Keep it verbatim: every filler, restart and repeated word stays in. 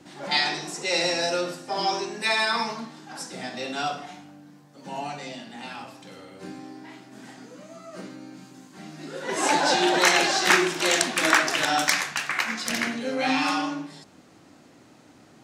And instead of falling down, I'm standing up the morning after. The situation's getting fucked up. Turn around.